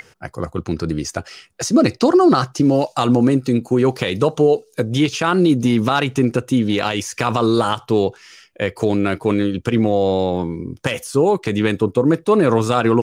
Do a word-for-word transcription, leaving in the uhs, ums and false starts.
ecco, da quel punto di vista. Simone, torna un attimo al momento in cui, ok, dopo dieci anni di vari tentativi hai scavallato eh, con, con il primo pezzo che diventa un tormentone, Rosario lo